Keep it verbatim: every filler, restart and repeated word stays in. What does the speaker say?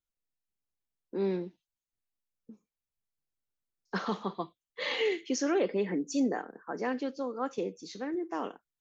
嗯，去苏州也可以很近的，好像就坐高铁几十分钟就到了。